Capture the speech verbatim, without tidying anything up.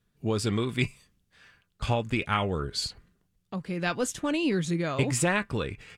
was a movie called The Hours. Okay, that was twenty years ago. Exactly.